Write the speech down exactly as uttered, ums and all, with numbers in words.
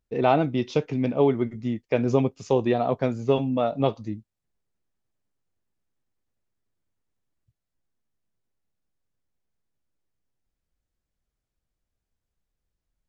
العالم بيتشكل من اول وجديد، كان نظام اقتصادي يعني او كان نظام نقدي.